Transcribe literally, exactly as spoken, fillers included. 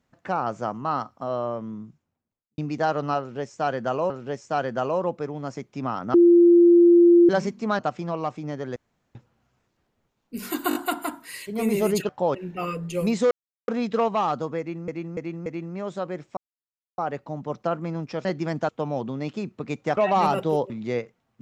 a casa, ma ehm, invitarono a restare da loro, restare da loro per una settimana. La settimana fino alla fine delle... Quindi mi sono ritrovato, mi sono ritrovato per il, per il, per il, per il mio saper fare e comportarmi in un certo... è diventato modo un'equipe che ti ha provato